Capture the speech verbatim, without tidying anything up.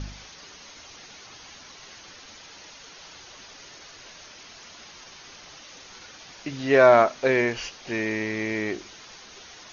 Ya, este...